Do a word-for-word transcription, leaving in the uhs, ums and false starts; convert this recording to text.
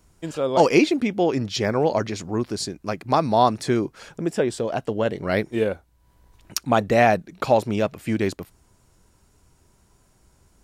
So like, oh, Asian people in general are just ruthless. In, like my mom too. Let me tell you. So at the wedding, right? Yeah. My dad calls me up a few days before.